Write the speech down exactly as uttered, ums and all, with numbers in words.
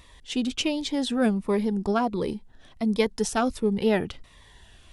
She'd change his room for him gladly, and get the south room aired.